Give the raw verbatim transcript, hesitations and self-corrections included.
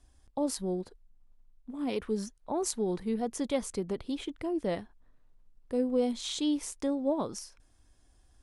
Oswald. Why, it was Oswald who had suggested that he should go there. Go where she still was.